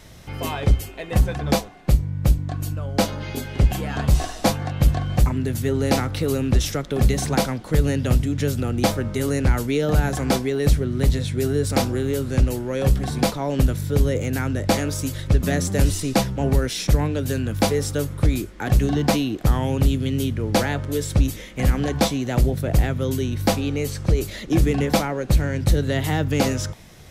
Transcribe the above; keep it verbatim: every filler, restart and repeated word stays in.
Five, and then send another one. No. Yeah. I'm the villain, I'll kill him, destructo diss like I'm Krillin. Don't do just no need for Dylan. I realize I'm the realest, religious realist. I'm realer than no royal prince. You call him the filler, and I'm the M C, the best M C. My words stronger than the fist of Creed. I do the deed, I don't even need to rap with speed. And I'm the G that will forever leave Phoenix click, even if I return to the heavens.